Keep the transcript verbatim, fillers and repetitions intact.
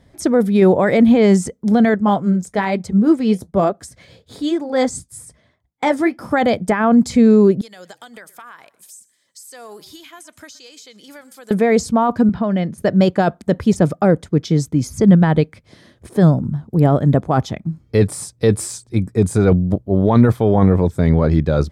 review, or in his Leonard Maltin's Guide to Movies books, he lists every credit down to, you know, the under fives. So he has appreciation even for the very small components that make up the piece of art, which is the cinematic film we all end up watching. It's it's it's a wonderful, wonderful thing what he does.